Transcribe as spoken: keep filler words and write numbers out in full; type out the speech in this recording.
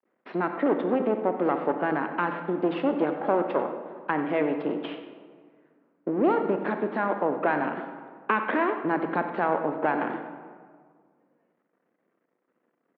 Na cloth wey dey popular for Ghana as e dey show their culture and heritage. Where be capital of Ghana? Accra na the capital of Ghana.